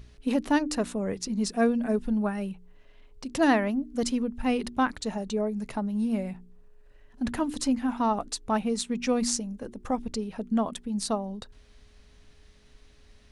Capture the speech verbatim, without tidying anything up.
He had thanked her for it in his own open way, declaring that he would pay it back to her during the coming year, and comforting her heart by his rejoicing that the property had not been sold.